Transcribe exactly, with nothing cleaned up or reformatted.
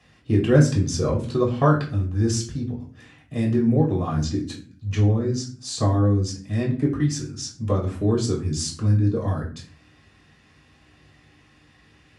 He addressed himself to the heart of this people and immortalized its joys, sorrows, and caprices by the force of his splendid art.